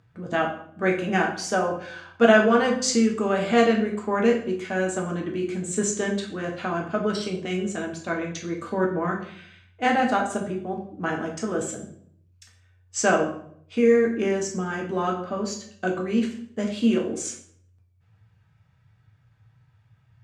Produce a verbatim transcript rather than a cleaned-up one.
without breaking up. So, but I wanted to go ahead and record it because I wanted to be consistent with how I'm publishing things, and I'm starting to record more. And I thought some people might like to listen. So here is my blog post, A Grief That Heals.